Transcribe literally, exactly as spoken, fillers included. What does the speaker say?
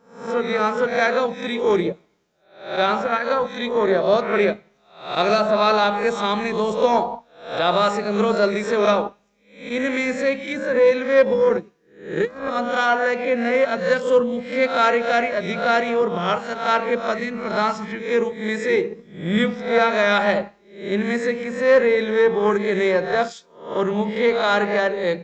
ये आंसर क्या आएगा? उत्तरी कोरिया। आंसर आएगा उत्तरी कोरिया। बहुत बढ़िया। अगला सवाल आपके सामने दोस्तों, जावा सिकंदरो जल्दी से उड़ाओ। इनमें से किस रेलवे बोर्ड मंत्रालय के नए अध्यक्ष और मुख्य कार्यकारी अधिकारी और भारत सरकार के पदेन प्रधान सचिव के रूप में से नियुक्त किया गया है? इनमें से किसे रेलवे बोर्ड के नए अध्यक्ष और मुख्य कार्यकारी